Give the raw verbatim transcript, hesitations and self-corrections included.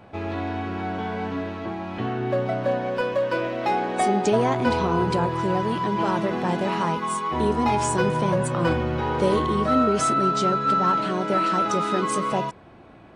Zendaya and Holland are clearly unbothered by their heights, even if some fans aren't. They even recently joked about how their height difference affects